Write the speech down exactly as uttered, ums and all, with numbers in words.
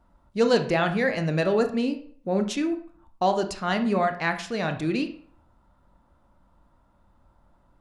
You'll live down here in the middle with me, won't you? All the time you aren't actually on duty?